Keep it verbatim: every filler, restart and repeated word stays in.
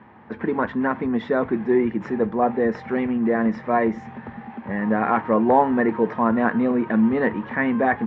There's pretty much nothing Michel could do. You could see the blood there streaming down his face. And uh, after a long medical timeout, nearly a minute, he came back and